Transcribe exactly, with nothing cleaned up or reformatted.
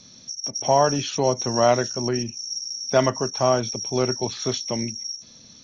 The party sought to radically democratize the political system